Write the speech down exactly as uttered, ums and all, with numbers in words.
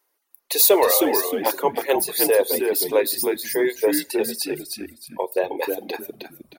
To summarise, our comprehensive survey discloses the true versatility of their method.